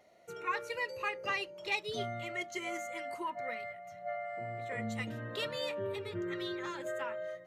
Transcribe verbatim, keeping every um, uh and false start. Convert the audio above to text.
Sponsored in part by Getty Images Incorporated. Be sure to check Gimme Image. I mean, uh, sorry.